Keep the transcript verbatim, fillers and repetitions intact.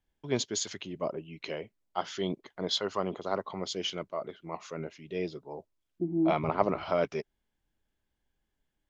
talking specifically about the U K, I think, and it's so funny because I had a conversation about this with my friend a few days ago, mm-hmm. um, and I haven't heard it